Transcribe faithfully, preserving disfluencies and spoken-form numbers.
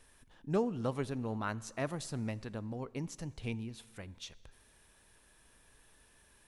No lovers in romance ever cemented a more instantaneous friendship.